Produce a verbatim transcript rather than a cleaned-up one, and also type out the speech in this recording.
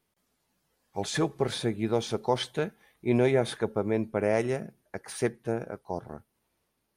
El seu perseguidor s'acosta i no hi ha escapament per a ella excepte a córrer.